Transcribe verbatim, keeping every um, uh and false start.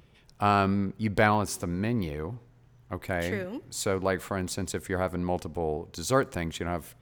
Um, you balance the menu, okay? True. So like, for instance, if you're having multiple dessert things, you don't have